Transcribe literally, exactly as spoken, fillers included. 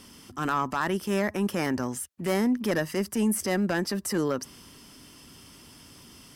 on all body care and candles. Then get a fifteen stem bunch of tulips.